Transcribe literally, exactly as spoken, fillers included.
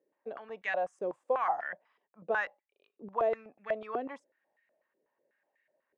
can only get us so far. But when when you understand